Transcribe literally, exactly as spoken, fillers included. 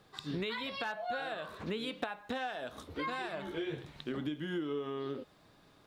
N'ayez pas peur, n'ayez pas peur, peur. Et, et au début, euh,